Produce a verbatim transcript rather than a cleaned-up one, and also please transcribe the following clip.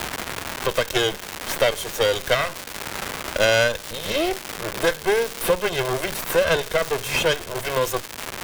to takie starsze C L K. I jakby, co by nie mówić, C L K do dzisiaj, mówimy o